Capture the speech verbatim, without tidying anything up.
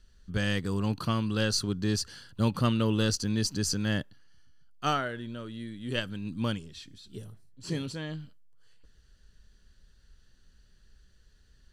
bag. Oh, don't come less with this. Don't come no less than this, this, and that. I already know you you having money issues. Yeah. You see what I'm saying?